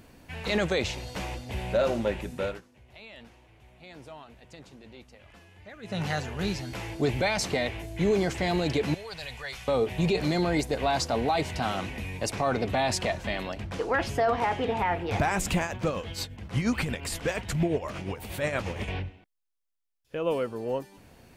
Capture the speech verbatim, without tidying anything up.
Innovation. That'll make it better. And hands-on attention to detail. Everything has a reason. With Basscat, you and your family get more than a great boat. You get memories that last a lifetime as part of the Basscat family. We're so happy to have you. Basscat Boats. You can expect more with family. Hello, everyone.